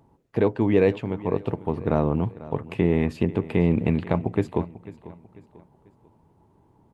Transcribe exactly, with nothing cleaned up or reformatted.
creo que hubiera hecho mejor otro posgrado, ¿no? Porque siento que en, en el campo que escogí,